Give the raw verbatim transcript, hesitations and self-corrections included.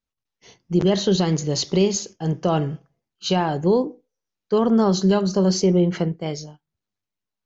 Diversos anys després, Anton, ja adult, torna als llocs de la seva infantesa.